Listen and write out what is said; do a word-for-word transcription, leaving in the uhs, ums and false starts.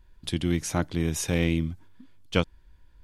to do exactly the same.